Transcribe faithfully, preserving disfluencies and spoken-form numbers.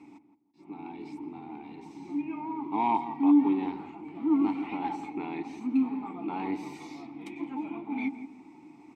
Nice, nice. Oh, pakunya. Nice, nice. Nice.